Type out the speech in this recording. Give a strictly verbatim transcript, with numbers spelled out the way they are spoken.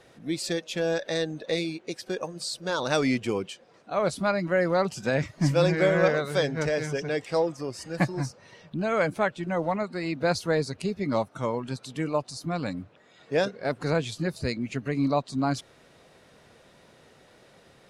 researcher and a expert on smell. How are you, George? Oh, we're smelling very well today. Smelling very well? Fantastic. No colds or sniffles? No, in fact, you know, one of the best ways of keeping off cold is to do lots of smelling. Yeah? Because as you sniff things, you're bringing lots of nice